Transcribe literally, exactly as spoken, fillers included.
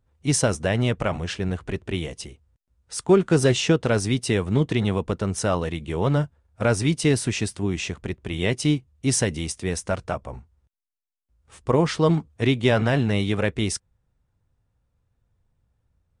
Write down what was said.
и создания промышленных предприятий, сколько за счет развития внутреннего потенциала региона, развития существующих предприятий и содействия стартапам. В прошлом региональная европейская